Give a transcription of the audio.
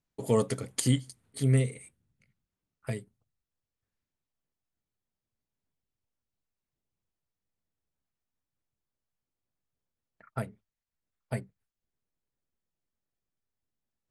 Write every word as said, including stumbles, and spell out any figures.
ところとか、き、決め、はい。はい。はい。